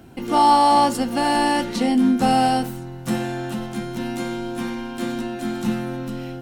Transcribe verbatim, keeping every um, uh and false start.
It was a virgin birth.